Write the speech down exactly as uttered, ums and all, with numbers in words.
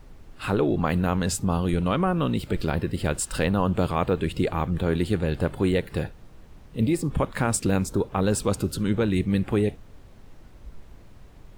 Hallo, mein Name ist Mario Neumann und ich begleite dich als Trainer und Berater durch die abenteuerliche Welt der Projekte. In diesem Podcast lernst du alles, was du zum Überleben in Projekten